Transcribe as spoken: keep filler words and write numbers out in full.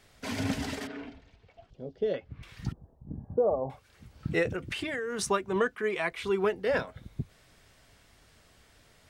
Okay, so it appears like the mercury actually went down.